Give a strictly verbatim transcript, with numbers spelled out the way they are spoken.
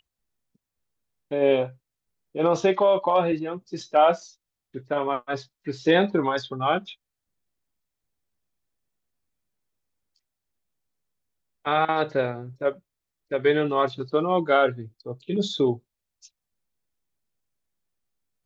É, eu não sei qual, qual a região que tu estás. Tu está mais para o centro, mais para o norte? Ah, tá, tá, tá bem no norte. Eu tô no Algarve, tô aqui no sul.